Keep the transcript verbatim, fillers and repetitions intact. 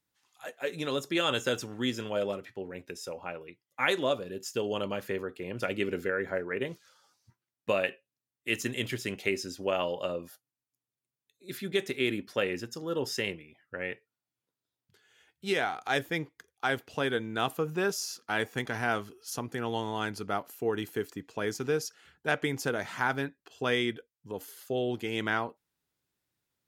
I, I, you know, let's be honest, that's a reason why a lot of people rank this so highly. I love it. It's still one of my favorite games. I give it a very high rating, but it's an interesting case as well of if you get to eighty plays, it's a little samey, right? Yeah, I think I've played enough of this. I think I have something along the lines about forty, fifty plays of this. That being said, I haven't played the full game out